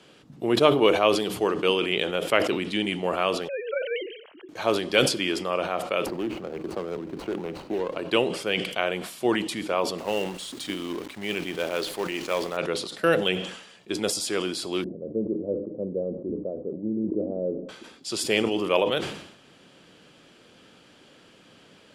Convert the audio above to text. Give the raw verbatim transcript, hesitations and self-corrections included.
When we talk about housing affordability and the fact that we do need more housing, housing density is not a half-bad solution. I think it's something that we could certainly explore. I don't think adding forty-two thousand homes to a community that has forty-eight thousand addresses currently is necessarily the solution. I think it has to come down to the fact that we need to have sustainable development